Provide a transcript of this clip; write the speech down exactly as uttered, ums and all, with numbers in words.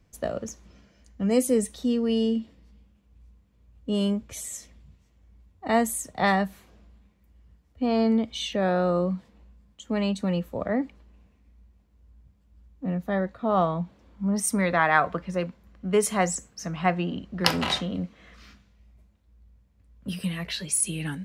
those. And this is Kiwi Inks S F Pen Show twenty twenty-four. And if I recall, I'm going to smear that out because I this has some heavy green sheen. You can actually see it on